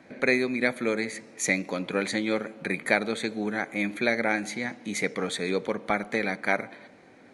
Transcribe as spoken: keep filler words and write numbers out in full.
Predio Miraflores se encontró al señor Ricardo Segura en flagrancia y se procedió por parte de la C A R